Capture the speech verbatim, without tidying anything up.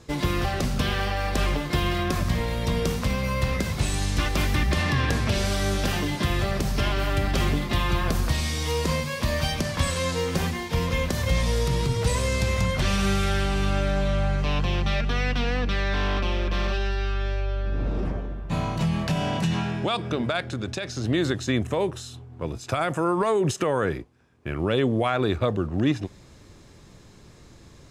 Welcome back to the Texas music scene, folks. Well, it's time for a road story. And Ray Wylie Hubbard recently